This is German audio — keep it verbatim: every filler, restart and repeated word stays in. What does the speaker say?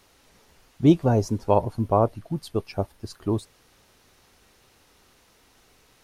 Wegweisend war offenbar die Gutswirtschaft des Klosters.